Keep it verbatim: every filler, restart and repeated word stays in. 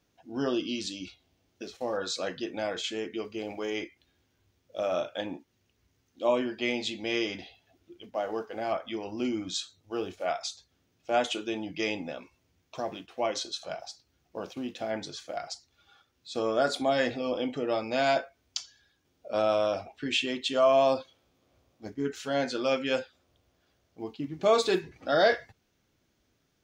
really easy as far as like getting out of shape. You'll gain weight, uh, and all your gains you made by working out, you will lose really fast, faster than you gain them, probably twice as fast or three times as fast. So that's my little input on that. Uh, appreciate y'all, my good friends. I love you. We'll keep you posted. All right.